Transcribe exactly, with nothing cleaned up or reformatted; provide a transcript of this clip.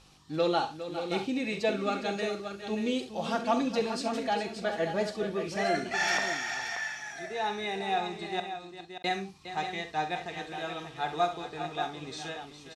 ললা এইখিনি ৰিজাল্ট লোৱাৰ কাৰণে তুমি অহা কামিং জেনাৰেশ্যনৰ কাৰণে কিবা এডভাইস কৰিব বিচাৰা নেকি যদি আমি এনে যদি এম থাকে টাৰ্গেট থাকে যদি আমি হাৰ্ড ওয়ার্ক কৰো তেনহলে আমি নিশ্চয়